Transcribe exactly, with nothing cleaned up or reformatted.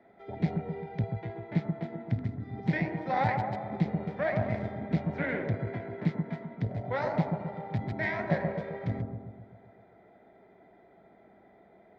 Seems like breakthrough. Well, now that